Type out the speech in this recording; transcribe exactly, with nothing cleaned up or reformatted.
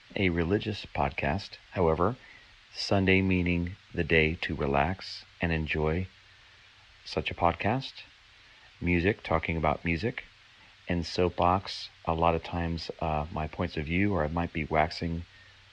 a religious podcast. However, Sunday meaning the day to relax and enjoy such a podcast. Music, talking about music. And Soapbox, a lot of times uh, my points of view, or I might be waxing